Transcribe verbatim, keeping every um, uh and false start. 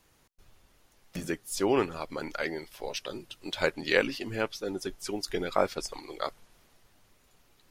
Die Sektionen haben einen eigenen Vorstand und halten jährlich im Herbst eine Sektions-Generalversammlung ab.